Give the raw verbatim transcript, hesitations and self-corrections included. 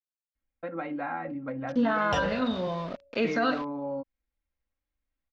Saber bailar y bailar bien, Claro, eso, pero